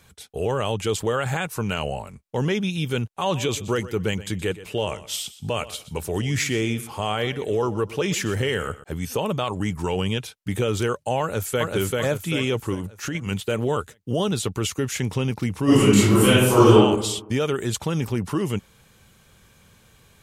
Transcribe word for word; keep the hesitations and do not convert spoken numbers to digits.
Or I'll just wear a hat from now on. Or maybe even I'll just break the bank to get plugs. But before you shave, hide, or replace your hair, have you thought about regrowing it? Because there are effective F D A-approved treatments that work. One is a prescription clinically proven to prevent fur loss. The other is clinically proven